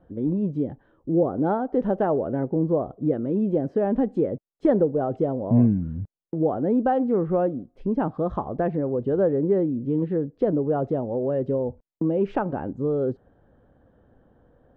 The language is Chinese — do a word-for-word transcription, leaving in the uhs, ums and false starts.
没意见。我呢对他在我那儿工作也没意见，虽然他姐见都不要见我。嗯，我呢一般就是说挺想和好，但是我觉得人家已经是见都不要见我，我也就没上杆子。